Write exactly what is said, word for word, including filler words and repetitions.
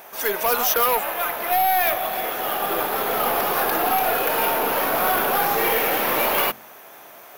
Filho, faz o chão.